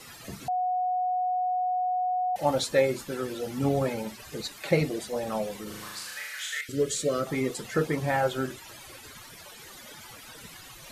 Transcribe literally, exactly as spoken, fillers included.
on a stage that are as annoying as cables laying all over it. It looks sloppy. It's a tripping hazard.